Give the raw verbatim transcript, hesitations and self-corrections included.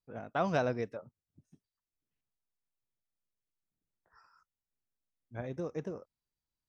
Nah, tahu nggak lagu itu? Nah, itu itu